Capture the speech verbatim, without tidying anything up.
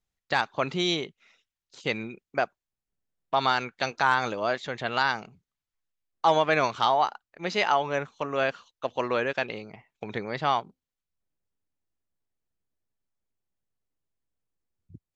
จากคนที่เห็นแบบประมาณกลางๆหรือว่าชนชั้นล่างเอามาเป็นของเขาอ่ะไม่ใช่เอาเงินคนรวยกับคนรวยด้วยกันเองไงผมถึงไม่ชอบ